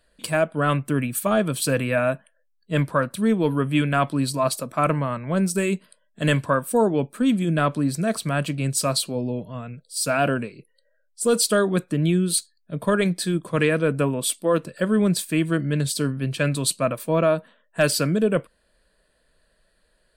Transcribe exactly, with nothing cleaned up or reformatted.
Cap round thirty-five of Serie A. In part three, we'll review Napoli's loss to Parma on Wednesday, and in part four, we'll preview Napoli's next match against Sassuolo on Saturday. So let's start with the news. According to Corriere dello Sport, everyone's favorite minister Vincenzo Spadafora has submitted a